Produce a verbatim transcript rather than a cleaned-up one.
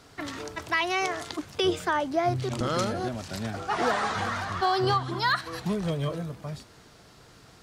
Matanya putih saja itu. Putih aja matanya. Iya. Nyonyoknya. Oh, nyonyoknya lepas.